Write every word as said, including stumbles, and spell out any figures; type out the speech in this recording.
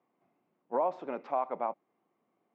We're also going to talk about